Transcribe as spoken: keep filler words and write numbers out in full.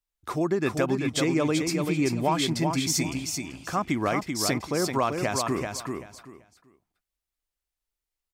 Recorded at W J L A T V in Washington, D C Copyright Sinclair Broadcast Group.